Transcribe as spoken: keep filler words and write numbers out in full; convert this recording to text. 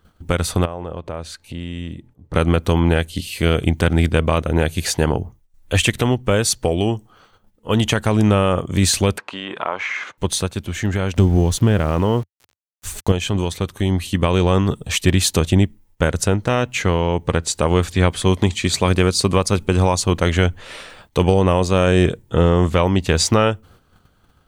personálne otázky predmetom nejakých interných debát a nejakých snemov. Ešte k tomu pé es Spolu, oni čakali na výsledky až v podstate tuším, že až do ôsmej ráno. V konečnom dôsledku im chýbali len štyri stotiny percenta, čo predstavuje v tých absolútnych číslach deväťstodvadsaťpäť hlasov, takže to bolo naozaj e, veľmi tesné.